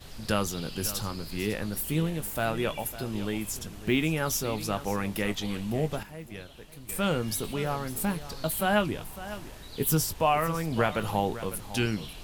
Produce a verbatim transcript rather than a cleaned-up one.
doesn't at this time of year, and the feeling of failure often leads to beating ourselves up or engaging in more behaviour that confirms that we are in fact a failure. It's a spiralling rabbit hole of doom.